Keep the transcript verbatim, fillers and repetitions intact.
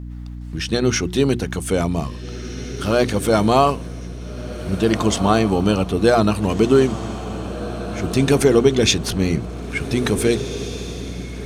ושנינו שותים את הקפה המר. אחרי הקפה המר, הוא נותן לי כוס מים ואומר, אתה יודע, אנחנו הבדואים שותים קפה לא בגלל שצמאים, שותים קפה